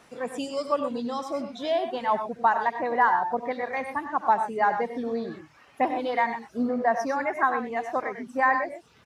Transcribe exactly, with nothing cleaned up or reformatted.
residuos voluminosos lleguen a ocupar la quebrada porque le restan capacidad de fluir. Se generan inundaciones, avenidas torrenciales